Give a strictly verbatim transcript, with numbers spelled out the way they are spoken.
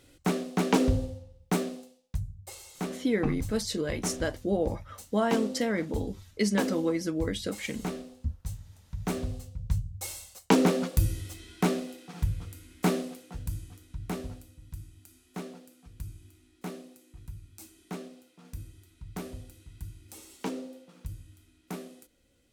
Theory postulates that war, while terrible, is not always the worst option.